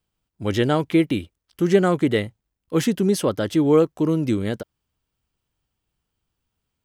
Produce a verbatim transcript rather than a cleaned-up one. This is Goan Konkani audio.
म्हजें नांव केटी, तुजें नांव कितें? अशी तुमी स्वताची वळख करून दिवं येता.